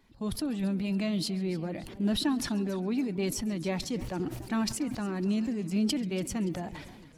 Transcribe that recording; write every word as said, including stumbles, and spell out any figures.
호수 준비한 시위월 너상 청거 우익 대천의 자식 땅 장시 땅 니르 진질 대천다